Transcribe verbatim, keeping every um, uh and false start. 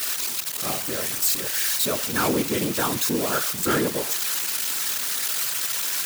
uh, variance here. So now we're getting down to our variable